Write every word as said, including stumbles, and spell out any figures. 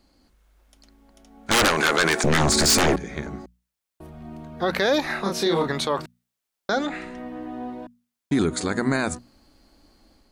I don't have anything else to say to him. Okay, let's see if we can talk then. He looks like a math...